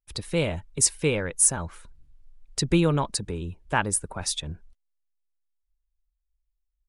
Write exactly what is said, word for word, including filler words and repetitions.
To fear is fear itself. To be or not to be, that is the question.